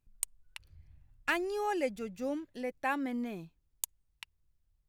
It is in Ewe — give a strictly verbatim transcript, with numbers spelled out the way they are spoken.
Anyiwo le dzodzom le tame nɛ.